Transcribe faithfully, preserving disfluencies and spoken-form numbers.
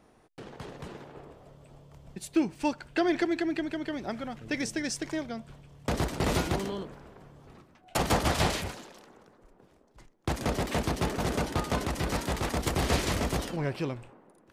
It's two. Fuck. Come in, come in, come in, come in, come in, come in. I'm gonna take this, take this, take nail gun. No, no, no. Oh my god, kill him.